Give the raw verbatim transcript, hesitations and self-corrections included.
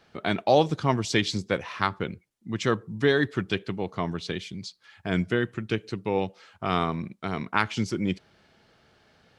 And all of the conversations that happen, which are very predictable conversations and very predictable um, um, actions that need